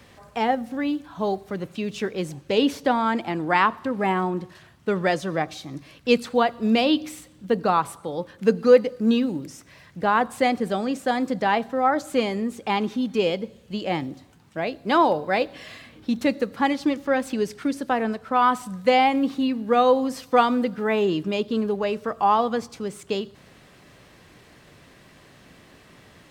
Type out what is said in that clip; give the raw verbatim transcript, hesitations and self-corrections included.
Every hope for the future is based on and wrapped around the resurrection. It's what makes the gospel the good news. God sent his only son to die for our sins, and he did. The end, right? No, right? He took the punishment for us. He was crucified on the cross. Then he rose from the grave, making the way for all of us to escape